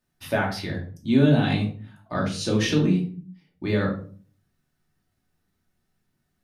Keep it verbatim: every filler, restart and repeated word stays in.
Facts here. You and I are socially we are